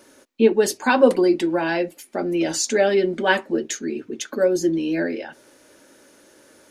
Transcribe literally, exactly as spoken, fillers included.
It was probably derived from the Australian blackwood tree which grows in the area.